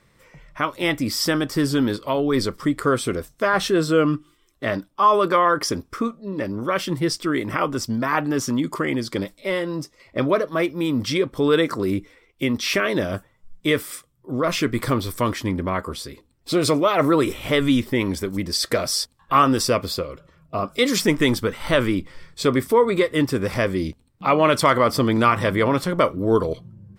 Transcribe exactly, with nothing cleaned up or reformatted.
how anti-Semitism is always a precursor to fascism, and oligarchs and Putin and Russian history, and how this madness in Ukraine is going to end, and what it might mean geopolitically in China if Russia becomes a functioning democracy. So there's a lot of really heavy things that we discuss on this episode. Um, interesting things, but heavy. So before we get into the heavy, I want to talk about something not heavy. I want to talk about Wordle.